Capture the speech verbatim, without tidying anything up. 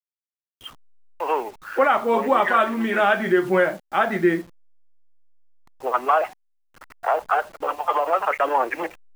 kódà kó bú àfa lumi náà á dìde fún ẹ á dìde. wàláì àti bàbá náà sàmọ́ àdìmí.